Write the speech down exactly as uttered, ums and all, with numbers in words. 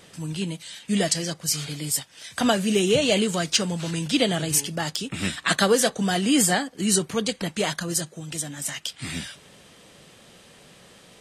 mwingine yule ataweza kuziendeleza. Kama vile yeye alivyoachia mambo mengine na Rais Kibaki, mm-hmm. akaweza kumaliza hizo project na pia akaweza kuongeza na zake. Mm-hmm.